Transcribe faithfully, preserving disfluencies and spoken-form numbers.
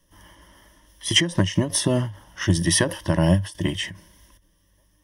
Сейчас начнется шестьдесят вторая встреча.